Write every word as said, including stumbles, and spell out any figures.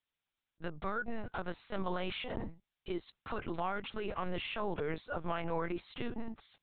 The burden of assimilation is put largely on the shoulders of minority students.